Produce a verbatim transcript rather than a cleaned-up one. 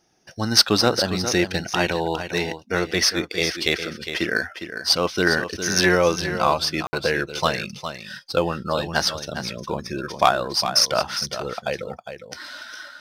When this goes out, that means they've been idle. They they're basically A F K from the computer. So if they're it's zero, then obviously they're playing. So I wouldn't really mess with them, you know, going through their files and stuff until they're idle.